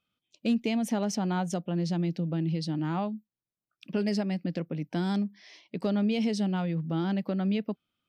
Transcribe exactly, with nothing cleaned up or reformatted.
em temas relacionados ao planejamento urbano e regional, planejamento metropolitano, economia regional e urbana, economia popular